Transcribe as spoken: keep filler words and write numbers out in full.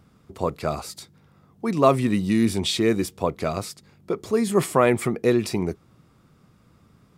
podcast. We'd love you to use and share this podcast, but please refrain from editing the